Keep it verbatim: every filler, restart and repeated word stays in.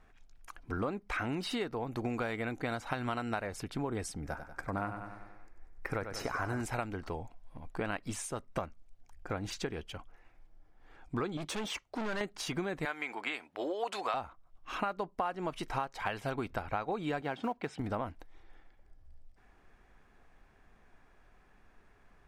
물론 당시에도 누군가에게는 꽤나 살만한 나라였을지 모르겠습니다. 그러나 그렇지 않은 사람들도 꽤나 있었던 그런 시절이었죠. 물론 이천십구 년에 지금의 대한민국이 모두가 하나도 빠짐없이 다 잘 살고 있다라고 이야기할 수는 없겠습니다만